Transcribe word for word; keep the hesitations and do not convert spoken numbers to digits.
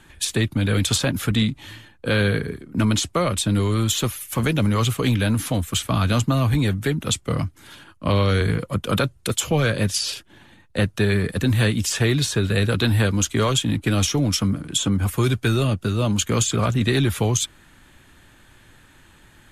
statement er jo interessant, fordi øh, når man spørger til noget, så forventer man jo også at få en eller anden form for svar. Det er også meget afhængigt af, hvem der spørger. Og, og, og der, der tror jeg, at, at, at den her italesæt af det, og den her måske også en generation, som, som har fået det bedre og bedre, og måske også til ret ideelle forestillinger,